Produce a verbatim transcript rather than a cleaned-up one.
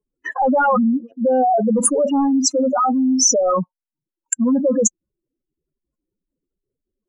about the the before times for this album. So I'm going to focus